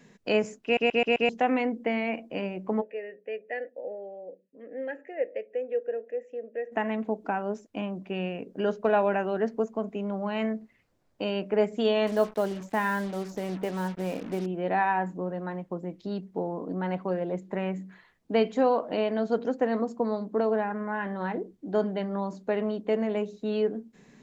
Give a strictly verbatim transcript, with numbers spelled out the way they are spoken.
es que justamente eh, como que detectan, o más que detecten, yo creo que siempre están enfocados en que los colaboradores pues continúen eh, creciendo, actualizándose en temas de, de liderazgo, de manejos de equipo y manejo del estrés. De hecho, eh, nosotros tenemos como un programa anual donde nos permiten elegir